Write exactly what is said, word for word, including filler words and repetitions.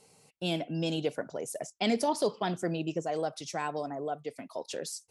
in many different places. And it's also fun for me because I love to travel and I love different cultures.